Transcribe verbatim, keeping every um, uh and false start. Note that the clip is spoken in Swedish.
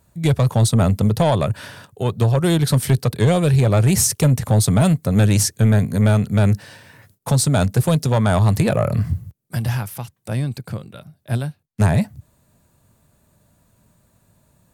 på att konsumenten betalar. Och då har du ju liksom flyttat över hela risken till konsumenten, men, risk, men, men, men konsumenter får inte vara med och hantera den. Men det här fattar ju inte kunden, eller? Nej.